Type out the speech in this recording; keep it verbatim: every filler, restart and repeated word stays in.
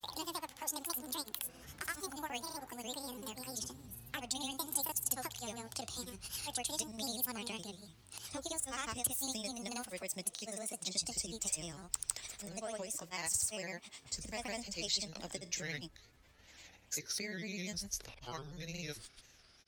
Tokyo's so happy to see you known for its meticulous attention to detail, from the voice of glassware to the presentation of the drink. Experience the harmony of